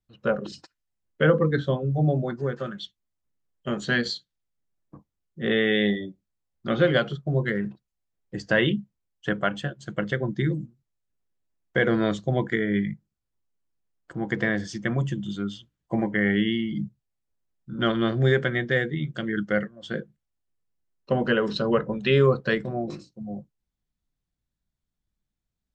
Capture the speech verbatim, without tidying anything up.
los perros, pero porque son como muy juguetones. Entonces, eh, no sé, el gato es como que está ahí, se parcha, se parcha contigo, pero no es como que, como que te necesite mucho, entonces como que ahí no, no es muy dependiente de ti, en cambio el perro, no sé, como que le gusta jugar contigo, está ahí como, como,